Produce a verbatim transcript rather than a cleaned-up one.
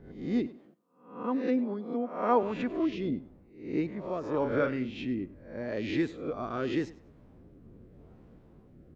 E não tem muito para onde fugir. Tem que fazer, obviamente, é, gest... a gestão.